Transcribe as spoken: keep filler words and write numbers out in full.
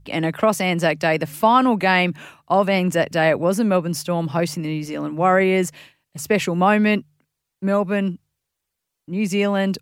And across Anzac Day, the final game of Anzac Day, it was the Melbourne Storm hosting the New Zealand Warriors. A special moment. Melbourne, New Zealand,